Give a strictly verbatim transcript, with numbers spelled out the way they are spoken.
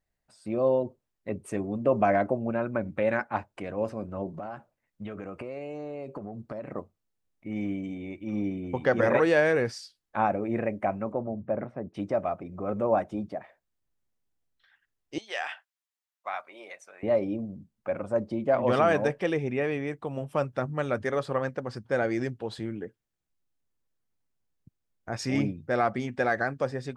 El segundo vaga como un alma en pena, asqueroso, no va. Yo creo que como un perro. Y, y, Porque y perro re- ya eres. claro, y reencarnó como un perro salchicha, papi, gordo bachicha. Y ya. Papi, eso de ahí, un perro salchicha, o Yo la si verdad es no, que elegiría vivir como un fantasma en la tierra solamente para hacerte la vida imposible. Así, uy, te la, pi- te la canto así, así